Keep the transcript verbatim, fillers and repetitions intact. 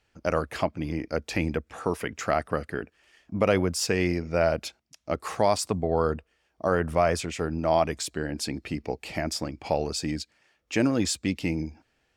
at our company attained a perfect track record. But I would say that across the board, our advisors are not experiencing people canceling policies. Generally speaking,